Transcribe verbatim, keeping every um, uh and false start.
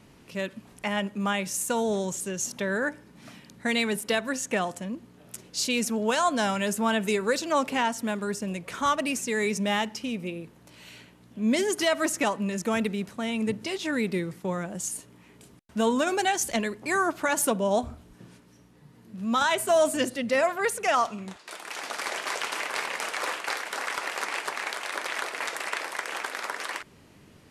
and my soul sister. Her name is Deborah Skelton. She's well known as one of the original cast members in the comedy series Mad T V. Miz Deborah Skelton is going to be playing the didgeridoo for us. The luminous and irrepressible, my soul sister, Deborah Skelton.